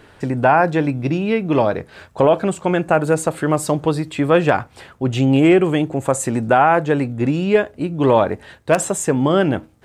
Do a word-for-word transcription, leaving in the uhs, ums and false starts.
Facilidade, alegria e glória. Coloca nos comentários essa afirmação positiva já. O dinheiro vem com facilidade, alegria e glória. Então essa semana